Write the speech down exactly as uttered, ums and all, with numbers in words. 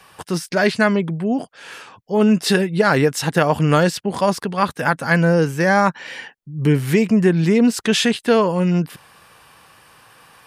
das gleichnamige Buch. Und äh, ja, jetzt hat er auch ein neues Buch rausgebracht. Er hat eine sehr bewegende Lebensgeschichte und